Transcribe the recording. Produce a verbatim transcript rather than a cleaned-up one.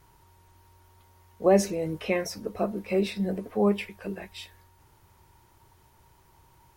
Wesleyan cancelled the publication of the poetry collection.